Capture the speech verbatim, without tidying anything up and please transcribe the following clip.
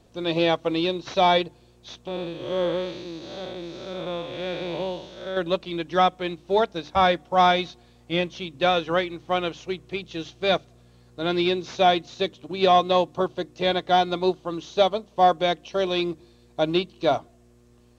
and a half on the inside. Looking to drop in fourth is High Prize, and she does, right in front of Sweet Peaches fifth. Then on the inside sixth, We All Know Perfect Tannic on the move from seventh, far back trailing Anitka.